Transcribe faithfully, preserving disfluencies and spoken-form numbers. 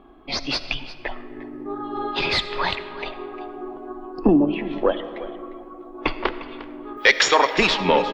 Es distinto. Eres fuerte. Muy fuerte. Exorcismo.